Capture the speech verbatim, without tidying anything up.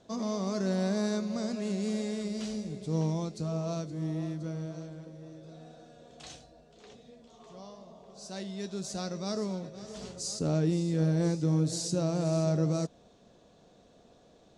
Remani Chota Bibe Sayyidu Sarvaru Sayyidu Sarvaru